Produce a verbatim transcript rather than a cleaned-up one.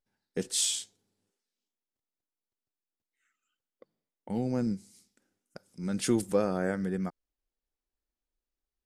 اتش. عموما ما نشوف بقى هيعمل ايه مع